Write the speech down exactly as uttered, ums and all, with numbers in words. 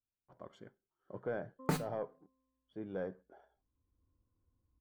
kohtauksia. Okei, tämähän on silleen